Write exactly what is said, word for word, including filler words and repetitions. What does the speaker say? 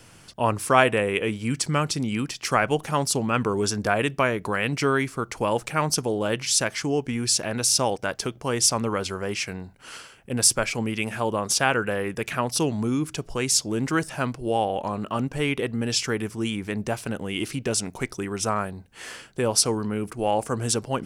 On Friday, a Ute Mountain Ute tribal council member was indicted by a grand jury for twelve counts of alleged sexual abuse and assault that took place on the reservation. In a special meeting held on Saturday, the council moved to place Lindrith Hemp Wall on unpaid administrative leave indefinitely if he doesn't quickly resign. They also removed Wall from his appointment